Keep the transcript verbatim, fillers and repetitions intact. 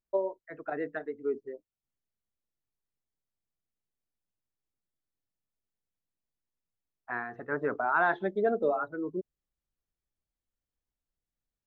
তো একটু কাজের চাপ বেশি রয়েছে। হ্যাঁ, সেটা হচ্ছে ব্যাপার। আর আসলে কি জানো তো, আসলে নতুন